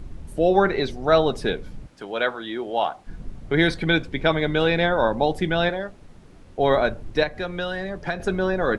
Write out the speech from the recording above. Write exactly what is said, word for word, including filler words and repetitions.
Forward is relative to whatever you want. Who here is committed to becoming a millionaire or a multimillionaire or a decamillionaire, pentamillionaire, or a